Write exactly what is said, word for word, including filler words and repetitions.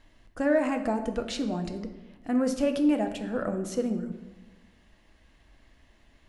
Clara had got the book she wanted and was taking it up to her own sitting room.